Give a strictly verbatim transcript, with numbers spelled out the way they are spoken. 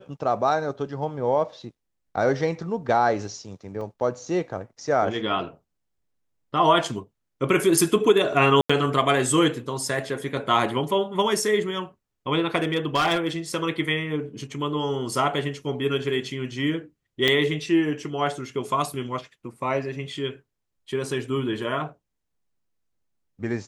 no trabalho, né? Eu tô de home office. Aí eu já entro no gás, assim, entendeu? Pode ser, cara? O que você Tá acha? ligado? Tá ótimo. Eu prefiro, se tu puder. Ah, não, tu ainda não trabalha às oito, então sete já fica tarde. Vamos, vamos, vamos às seis mesmo. Vamos ali na academia do bairro e a gente, semana que vem, eu te mando um zap, a gente combina direitinho o dia. E aí a gente te mostra os que eu faço, me mostra o que tu faz e a gente tira essas dúvidas, já é? Beleza,